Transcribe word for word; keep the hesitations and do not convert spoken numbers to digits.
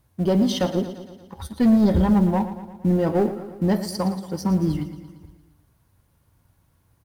Gaby Charroux, pour soutenir l'amendement numéro neuf cent soixante-dix-huit.